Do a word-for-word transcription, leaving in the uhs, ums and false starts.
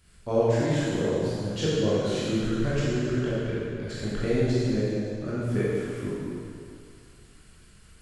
All tree squirrels and chipmunks should be perpetually protected, as companions to many unfit for food.